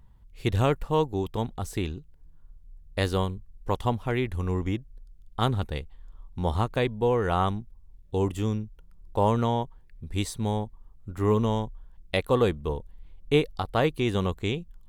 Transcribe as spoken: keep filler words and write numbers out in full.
সিদ্ধাৰ্থ গৌতম আছিল এজন প্ৰথম শাৰীৰ ধনুৰ্বিদ, আনহাতে মহাকাব্যৰ ৰাম, অৰ্জুন, কৰ্ণ, ভীষ্ম, দ্ৰোণ, একলব্য এই আটাইকেইজনকেই